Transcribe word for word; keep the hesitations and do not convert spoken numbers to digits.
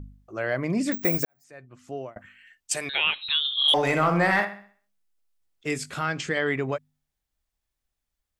I mean, these are things I've said before. To not all in on that is contrary to what